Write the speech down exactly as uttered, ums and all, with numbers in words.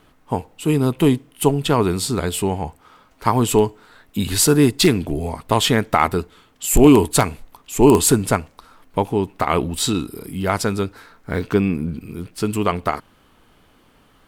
哦，所以呢，对宗教人士来说，哈、哦，他会说，以色列建国啊，到现在打的所有仗，所有胜仗，包括打了五次以阿战争，还跟珍珠党打，